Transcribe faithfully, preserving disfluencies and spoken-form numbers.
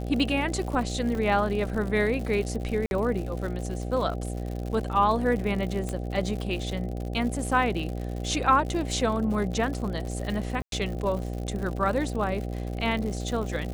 He began to question the reality of her very great superiority over Missus Phillips. With all her advantages of education and society, she ought to have shown more gentleness and affection both to her brother's wife and his children.